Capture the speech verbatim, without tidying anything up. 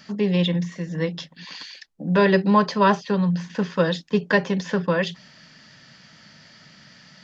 bir verimsizlik. Böyle motivasyonum sıfır, dikkatim sıfır.